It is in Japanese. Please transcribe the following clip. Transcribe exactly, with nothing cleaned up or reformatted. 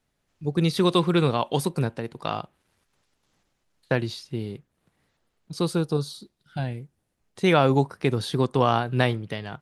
僕に仕事を振るのが遅くなったりとかしたりして、そうするとす、はい。手が動くけど仕事はないみたいな